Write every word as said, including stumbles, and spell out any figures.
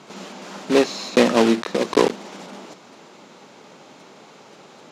less than a week ago.